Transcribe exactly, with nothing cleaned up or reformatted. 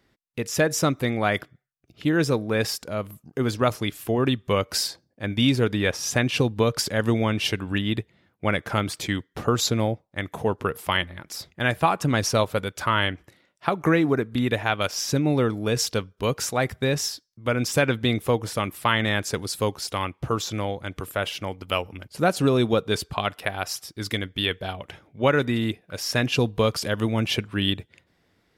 it said something like, here is a list of, it was roughly forty books, and these are the essential books everyone should read when it comes to personal and corporate finance. And I thought to myself at the time, how great would it be to have a similar list of books like this, but instead of being focused on finance, it was focused on personal and professional development. So that's really what this podcast is going to be about. What are the essential books everyone should read